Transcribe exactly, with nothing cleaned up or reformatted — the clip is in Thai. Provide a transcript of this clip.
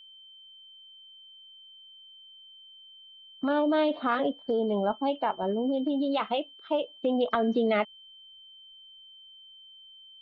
ไม่ไม่ค้างอีกคืนหนึ่งแล้วค่อยกลับวันรุ่งขึ้นที่จริงอยากให้ให้จริงๆเอาจริงๆนะ